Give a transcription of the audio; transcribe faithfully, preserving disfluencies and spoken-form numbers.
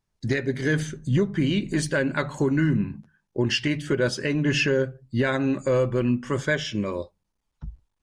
Der Begriff Yuppie ist ein Akronym und steht für das englische Young Urban Professional.